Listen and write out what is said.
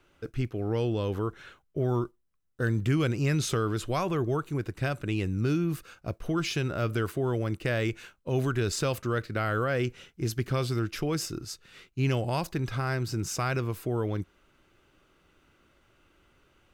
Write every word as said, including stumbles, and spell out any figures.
that people roll over or and do an in-service while they're working with the company and move a portion of their four oh one k over to a self-directed I R A is because of their choices. You know, oftentimes inside of a four oh one k,